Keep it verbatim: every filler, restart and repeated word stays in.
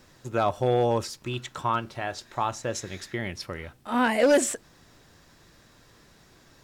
the whole speech contest process and experience for you? Uh, it was